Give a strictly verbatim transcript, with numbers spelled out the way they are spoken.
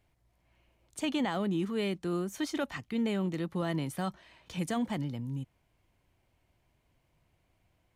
책이 나온 이후에도 수시로 바뀐 내용들을 보완해서 개정판을 냅니다.